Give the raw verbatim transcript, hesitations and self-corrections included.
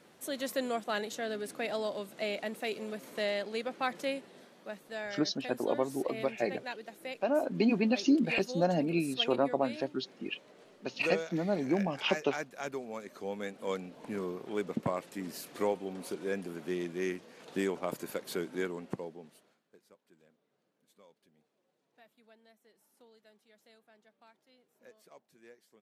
Just in North Lanarkshire there was quite a lot of uh, infighting with the Labour Party with their فلوس مش هتبقى برضه اكبر حاجه. انا بيني وبين نفسي بحس ان انا هميل للشغلانه طبعا اللي فيها فلوس كتير، بس حاسس ان انا اليوم ما هتحط في I don't want to comment on you know Labour Party's problems. At the end of the day they they'll have to fix out their own problems. It's up to them. It's not up to me. But if you win this it's solely down to yourself and your party. It's, it's up to the excellent